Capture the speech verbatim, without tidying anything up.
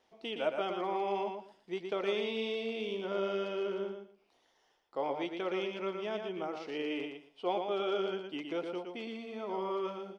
Petit lapin blanc, Victorine. Quand Victorine revient du marché, son petit cœur soupire.